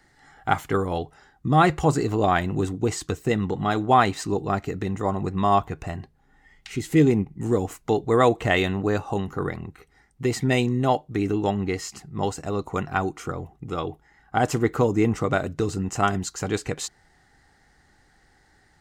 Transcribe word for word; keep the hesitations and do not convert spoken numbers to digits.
After all, my positive line was whisper thin, but my wife's looked like it had been drawn on with marker pen. She's feeling rough, but we're okay and we're hunkering. This may not be the longest, most eloquent outro, though. I had to record the intro about a dozen times because I just kept...